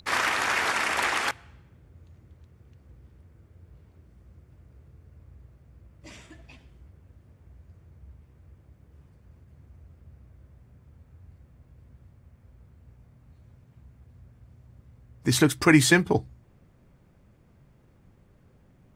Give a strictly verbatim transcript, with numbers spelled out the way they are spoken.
This looks pretty simple.